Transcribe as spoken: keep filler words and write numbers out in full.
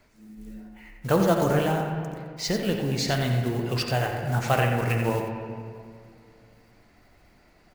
Gauzak horrela, zer leku izanen du euskarak Nafarren hurrengo?